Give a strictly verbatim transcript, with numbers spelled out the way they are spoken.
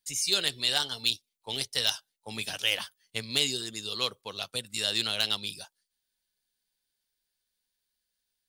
decisiones me dan a mí con esta edad, con mi carrera, en medio de mi dolor por la pérdida de una gran amiga?